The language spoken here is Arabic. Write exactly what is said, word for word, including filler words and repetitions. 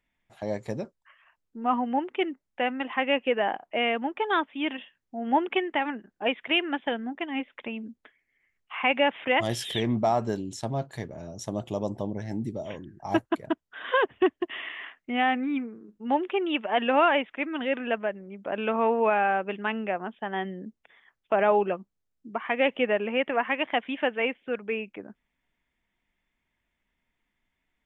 حاجة كده. ما هو ممكن تعمل حاجة كده. آه، ممكن عصير، وممكن تعمل ايس كريم مثلا، ممكن ايس كريم، حاجة ايس فريش. كريم بعد السمك هيبقى سمك لبن تمر هندي بقى والعك يعني. يعني ممكن يبقى اللي هو ايس كريم من غير لبن، يبقى اللي هو بالمانجا مثلا، فراولة، بحاجة كده اللي هي تبقى حاجة خفيفة زي السوربيه كده.